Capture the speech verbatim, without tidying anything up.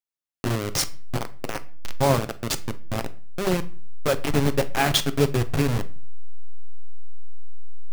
but giving it the actual good opinion.